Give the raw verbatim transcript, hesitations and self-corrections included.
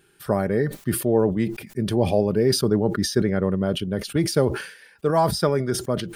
Friday before a week into a holiday. So they won't be sitting, I don't imagine, next week. So they're off selling this budget